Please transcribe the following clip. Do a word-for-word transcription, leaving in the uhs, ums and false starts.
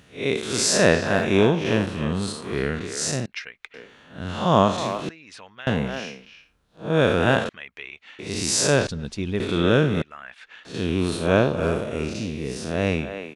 Yeah, the ocean was eccentric, hard to please or manage. Well, that may be. It's certain that he lived a lonely life. He was about eighty years of age.